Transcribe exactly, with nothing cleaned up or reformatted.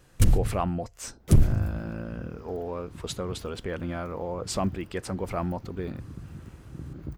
går framåt eh, och får större och större spelningar, och svampriket som går framåt och blir